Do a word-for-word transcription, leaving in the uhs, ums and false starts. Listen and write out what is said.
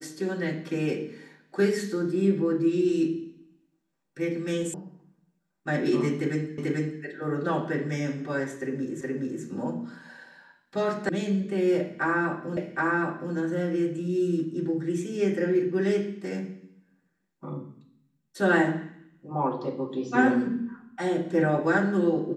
questione è che questo tipo di permesso, ma evidentemente per loro no, per me è un po' estremismo, porta mente a, un, a una serie di ipocrisie, tra virgolette, mm. cioè molte ipocrisie. Quando, eh, però quando